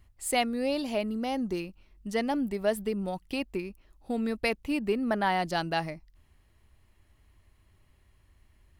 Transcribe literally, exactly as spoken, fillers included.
Samuel Hahnemann ਦੇ ਜਨਮ ਦਿਵਸ ਦੇ ਮੌਕੇ ਤੇ ਹੋੰਮਿਓਪੈਥੀ ਦਿਨ ਮਨਾਇਆ ਜਾਂਦਾ ਹੈ।